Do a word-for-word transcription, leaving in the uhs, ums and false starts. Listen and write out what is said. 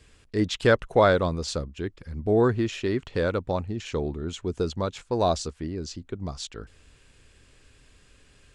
H kept quiet on the subject, and bore his shaved head upon his shoulders with as much philosophy as he could muster.